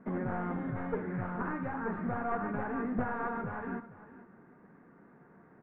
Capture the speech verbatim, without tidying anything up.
اگه اش برات نریزم